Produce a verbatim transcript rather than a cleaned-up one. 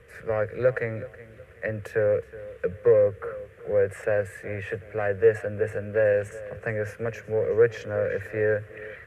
like looking into a book where it says you should apply this and this and this. I think it's much more original if you